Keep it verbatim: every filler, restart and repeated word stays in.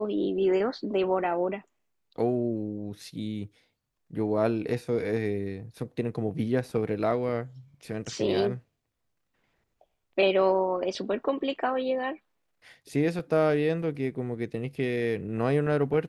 y videos de Bora Bora. Oh, sí. Yo igual, eso, eh, son, tienen como villas sobre el agua, se ven re Sí, genial. pero es súper complicado llegar. Sí, eso estaba viendo que como que tenéis que, no hay un aeropuerto